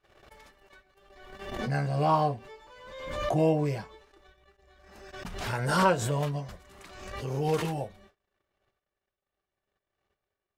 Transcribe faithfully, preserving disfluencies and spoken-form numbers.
Manuel Gouveia, Ana Zono Ruru.